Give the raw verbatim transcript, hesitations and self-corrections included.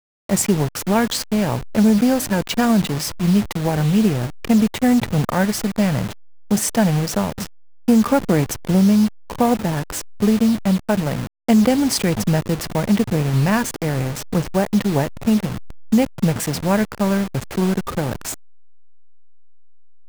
as he works large-scale and reveals how challenges unique to water media can be turned to an artist's advantage with stunning results. He incorporates blooming, crawlbacks, bleeding, and puddling, and demonstrates methods for integrating masked areas with wet-into-wet painting. Nick mixes watercolor with fluid acrylics,